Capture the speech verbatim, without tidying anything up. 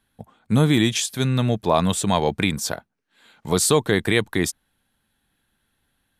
но величественному плану самого принца. Высокая крепкая